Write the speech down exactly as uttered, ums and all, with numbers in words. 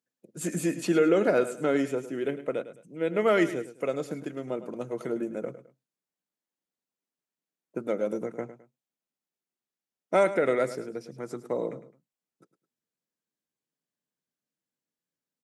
Si, si, si lo logras, me avisas. Si hubieras para... No me avisas, para no sentirme mal por no escoger el dinero. Te toca, te toca. Ah, claro, gracias, gracias, me haces el favor.